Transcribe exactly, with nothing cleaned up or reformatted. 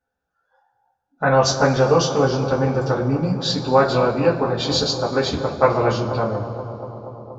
En els penjadors que l'Ajuntament determini situats a la via quan així s'estableixi per part de l'Ajuntament.